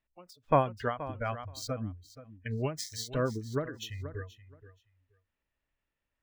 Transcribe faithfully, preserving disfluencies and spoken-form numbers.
Once a fog dropped about them suddenly, and once the starboard rudder chain broke.